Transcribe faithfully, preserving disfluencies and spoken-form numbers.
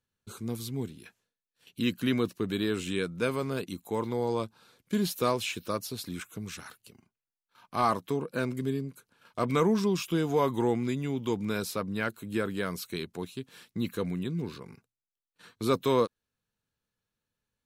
на взморье, и климат побережья Девона и Корнуолла перестал считаться слишком жарким. Артур Энгмеринг обнаружил, что его огромный неудобный особняк георгианской эпохи никому не нужен. Зато